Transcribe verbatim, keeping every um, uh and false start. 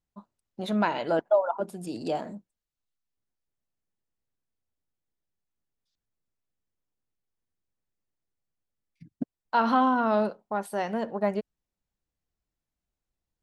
你是买了肉然后自己腌？啊哈，哇塞，那我感觉